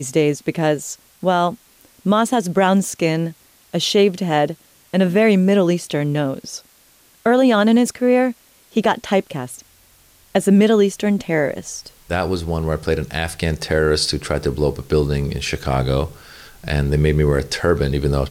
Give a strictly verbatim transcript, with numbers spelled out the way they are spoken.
these days because, well, Moss has brown skin, a shaved head, and a very Middle Eastern nose. Early on in his career, he got typecast as a Middle Eastern terrorist. That was one where I played an Afghan terrorist who tried to blow up a building in Chicago, and they made me wear a turban even though